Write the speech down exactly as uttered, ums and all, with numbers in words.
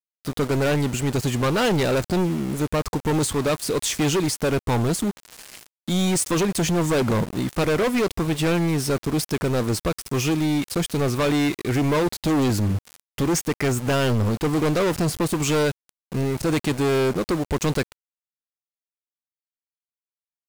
to, to generalnie brzmi dosyć banalnie, ale w tym wypadku pomysłodawcy odświeżyli stary pomysł i stworzyli coś nowego. I Farerowie odpowiedzialni za turystykę na wyspach stworzyli coś, co nazwali remote tourism, turystykę zdalną. I to wyglądało w ten sposób, że wtedy, kiedy, no to był początek